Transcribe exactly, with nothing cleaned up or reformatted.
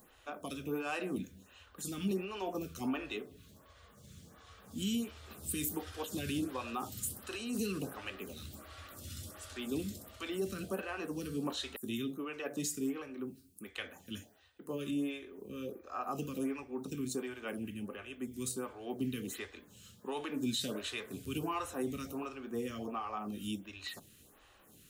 പറഞ്ഞിട്ടൊരു കാര്യമില്ല. പക്ഷെ നമ്മൾ ഇന്ന് നോക്കുന്ന കമന്റ്, ഈ ഫേസ്ബുക്ക് പോസ്റ്റിനടിയിൽ വന്ന സ്ത്രീകളുടെ കമന്റുകളാണ്. സ്ത്രീകളും വലിയ താല്പര്യമാണ് ഇതുപോലെ വിമർശിക്കാൻ. സ്ത്രീകൾക്ക് വേണ്ടി അറ്റ്ലീസ്റ്റ് സ്ത്രീകളെങ്കിലും നിൽക്കണ്ടേ അല്ലേ? ഇപ്പോൾ ഈ അത് പറയുന്ന കൂട്ടത്തിൽ ഒരു ചെറിയൊരു കാര്യം കൂടി ഞാൻ പറയുകയാണ്. ഈ ബിഗ് ബോസ് റോബിന്റെ വിഷയത്തിൽ, റോബിൻ ദിൽഷ വിഷയത്തിൽ ഒരുപാട് സൈബർ ആക്രമണത്തിന് വിധേയമാവുന്ന ആളാണ് ഈ ദിൽഷ.